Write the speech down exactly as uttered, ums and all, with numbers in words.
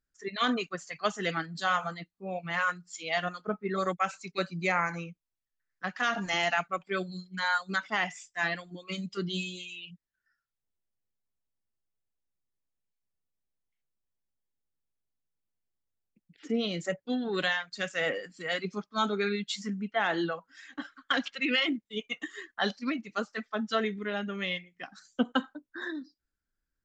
nostri nonni queste cose le mangiavano e come, anzi, erano proprio i loro pasti quotidiani. La carne era proprio una, una festa, era un momento di... Sì, seppure, cioè se, se eri fortunato che avevi ucciso il vitello, altrimenti, altrimenti pasta e fagioli pure la domenica.